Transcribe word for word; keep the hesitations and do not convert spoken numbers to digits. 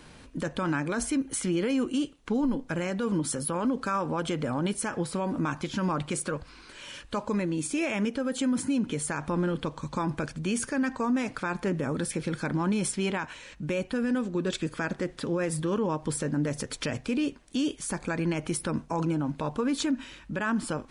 Da to naglasim, sviraju i punu redovnu sezonu kao vođe deonica u svom matičnom orkestru. Tokom emisije emitovat ćemo snimke sa pomenutog kompakt diska na kome kvartet Beogradske filharmonije svira Beethovenov gudački kvartet u Es-duru opus sedamdeset četiri i sa klarinetistom Ognjenom Popovićem Brahmsov